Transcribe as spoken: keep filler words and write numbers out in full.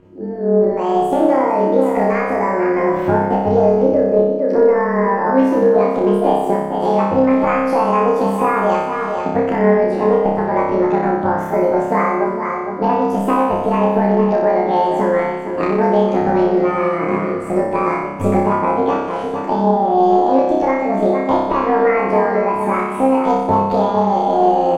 Mm, essendo il disco nato da un forte periodo di dubbi, non ho, ho messo in dubbio anche me stesso, e la prima traccia era necessaria, poi cronologicamente è proprio la prima che ho composto di questo album, era necessaria per tirare fuori tutto quello che insomma avevo dentro come in una seduta psicoterapeutica, e, e l'ho titolato così, e per omaggio al sax, e perché